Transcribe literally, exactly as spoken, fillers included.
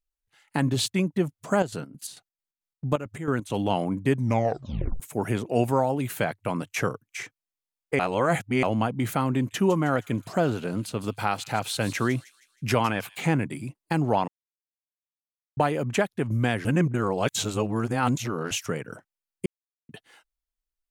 and distinctive presence, but appearance alone did not for his overall effect on the church. El might be found in two American presidents of the past half-century, John F. Kennedy and Ronald. By objective measure, over the illustrator.